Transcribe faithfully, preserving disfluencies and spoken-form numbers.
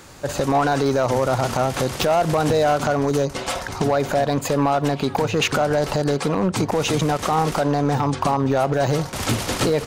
से मोना लीदा हो रहा था कि चार बंदे आकर मुझे हवाई फायरिंग से मारने की कोशिश कर रहे थे, लेकिन उनकी कोशिश नाकाम करने में हम कामयाब रहे। एक